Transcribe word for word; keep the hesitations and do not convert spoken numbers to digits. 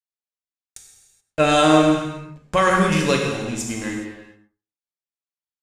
Um, Mara, who would you like to at least be married?